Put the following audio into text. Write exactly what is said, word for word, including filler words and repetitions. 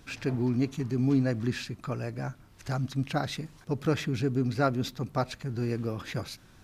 Szczególnie kiedy mój najbliższy kolega w tamtym czasie poprosił, żebym zawiózł tą paczkę do jego siostry.